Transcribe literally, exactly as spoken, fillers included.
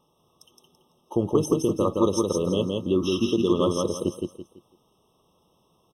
Con queste temperature estreme le uscite devono essere strettissime.